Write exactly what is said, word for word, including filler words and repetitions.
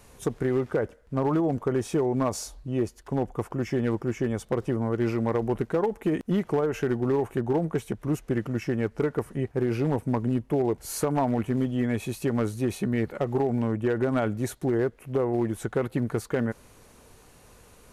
привыкать. На рулевом колесе у нас есть кнопка включения-выключения спортивного режима работы коробки и клавиши регулировки громкости, плюс переключение треков и режимов магнитолы. Сама мультимедийная система здесь имеет огромную диагональ дисплея. Туда выводится картинка с камерой.